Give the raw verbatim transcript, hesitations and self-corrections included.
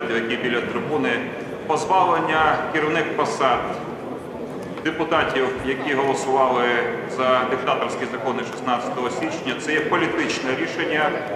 які біля трибуни, позбавлення керівних посад депутатів, які голосували за диктаторські закони шістнадцятого січня, це є політичне рішення.